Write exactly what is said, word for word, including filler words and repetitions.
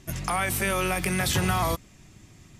I feel like an astronaut.